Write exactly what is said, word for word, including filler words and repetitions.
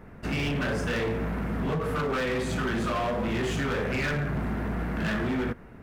team as they look for ways to resolve the issue at hand, and we would